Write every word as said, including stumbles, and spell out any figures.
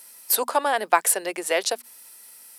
Hinzu komme eine wachsende Gesellschaft